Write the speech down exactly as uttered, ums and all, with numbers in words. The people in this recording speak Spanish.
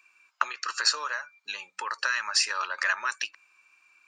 A mi profesora le importa demasiado la gramática.